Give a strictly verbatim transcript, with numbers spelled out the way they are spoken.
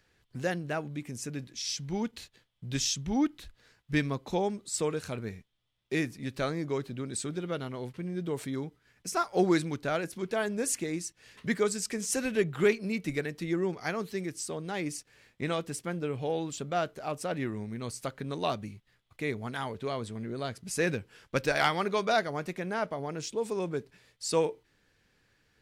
then that would be considered shbut. The shbut b'makom sorech harbeh. Is you're telling you're going to do an isur d'Rabbanan, opening the door for you. It's not always mutar. It's mutar in this case because it's considered a great need to get into your room. I don't think it's so nice, you know, to spend the whole Shabbat outside your room, you know, stuck in the lobby. Okay, one hour, two hours, you want to relax, beseder. But I want to go back. I want to take a nap. I want to shlof a little bit. So